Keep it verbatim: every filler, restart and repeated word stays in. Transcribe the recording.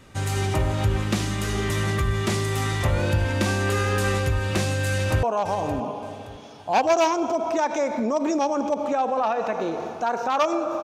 অবরোহণ অবরোহণ প্রক্রিয়াকে নগ্নি ভবন প্রক্রিয়া বলা হয়ে থাকে। তার কারণ